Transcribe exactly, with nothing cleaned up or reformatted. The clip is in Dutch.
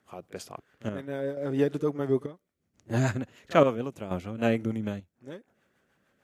gaat best hard. Ja. En uh, jij doet ook mee, Wilco? Ja, nee, ik zou wel willen trouwens hoor. Nee, ik doe niet mee. Nee?